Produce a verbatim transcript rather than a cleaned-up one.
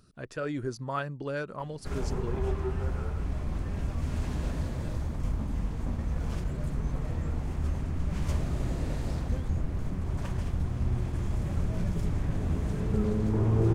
I tell you, his mind bled almost visibly.